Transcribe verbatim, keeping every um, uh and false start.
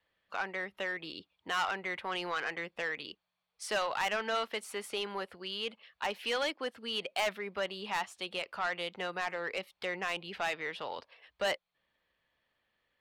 under thirty, not under twenty-one, under thirty. So I don't know if it's the same with weed. I feel like with weed, everybody has to get carded no matter if they're ninety-five years old. But